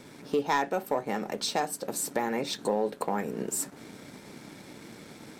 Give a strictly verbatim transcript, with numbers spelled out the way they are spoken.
He had before him a chest of Spanish gold coins.